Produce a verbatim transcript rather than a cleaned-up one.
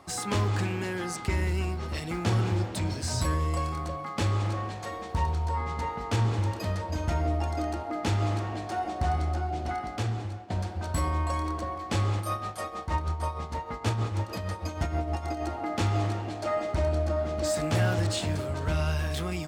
Smoke and mirrors game, anyone would do the same. So now that you've arrived, well, you